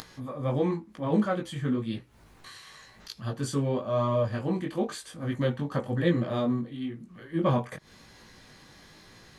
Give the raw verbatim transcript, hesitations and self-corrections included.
warum, warum gerade Psychologie? Hat es so äh, herumgedruckst, habe ich gemeint, du, kein Problem, ähm, ich, überhaupt kein